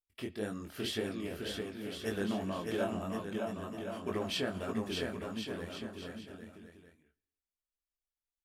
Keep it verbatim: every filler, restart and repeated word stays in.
en försäljare, försäljare eller någon av grannarna, grannarna och de kände att de inte längre.